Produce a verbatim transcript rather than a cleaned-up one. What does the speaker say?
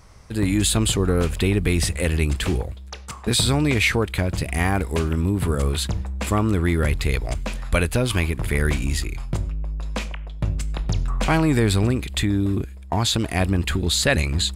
to use some sort of database editing tool. This is only a shortcut to add or remove rows from the rewrite table, but it does make it very easy. Finally, there's a link to Awesome Admin Tools settings